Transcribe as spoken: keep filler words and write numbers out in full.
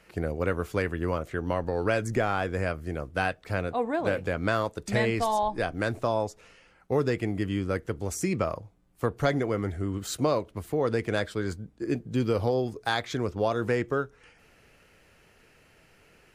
you know, whatever flavor you want. If you're a Marlboro Reds guy, they have, you know, that kind of, oh, really? the, the amount, the taste. Menthol. Yeah, menthols. Or they can give you like the placebo. For pregnant women who smoked before, they can actually just do the whole action with water vapor.